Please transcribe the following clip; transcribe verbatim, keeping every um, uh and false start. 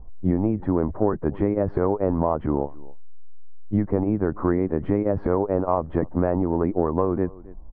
you need to import the JSON module. You can either create a JSON object manually or load it,